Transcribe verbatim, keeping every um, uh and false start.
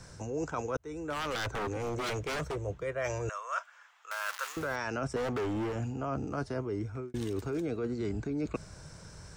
Muốn không có tiếng đó là thường An Giang kéo thêm một cái răng nữa là tính ra nó sẽ bị nó nó sẽ bị hư nhiều thứ nha cô chú chị. Thứ nhất là